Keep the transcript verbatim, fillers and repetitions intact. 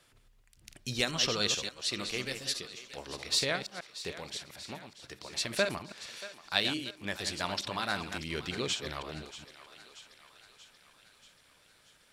Y ya no solo eso, sino que hay veces que, por lo que sea, te pones enfermo, te pones enferma. Ahí necesitamos tomar antibióticos en algún